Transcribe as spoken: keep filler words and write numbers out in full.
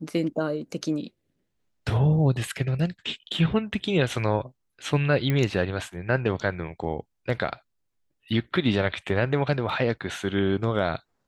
全体的に。どうですけど、なんかき基本的にはその、そんなイメージありますね。何でもかんでもこう、なんか、ゆっくりじゃなくて何でもかんでも早くするのが